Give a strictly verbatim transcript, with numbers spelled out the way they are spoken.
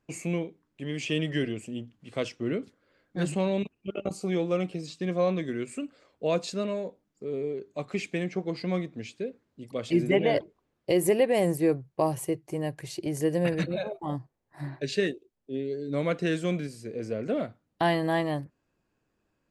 sunu gibi bir şeyini görüyorsun ilk birkaç bölüm. Hı Ve hı. sonra onun böyle nasıl yolların kesiştiğini falan da görüyorsun. O açıdan o e, akış benim çok hoşuma gitmişti ilk başta izlediğimde. Yani, Ezel'e Ezel'e benziyor bahsettiğin akış. İzledi mi bilmiyorum ama. e, şey e, normal televizyon dizisi Ezel değil mi? Aynen aynen.